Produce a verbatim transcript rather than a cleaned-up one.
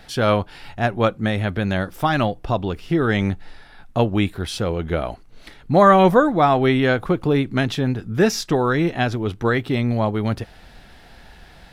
So at what may have been their final public hearing a week or so ago. Moreover, while we uh, quickly mentioned this story as it was breaking while we went to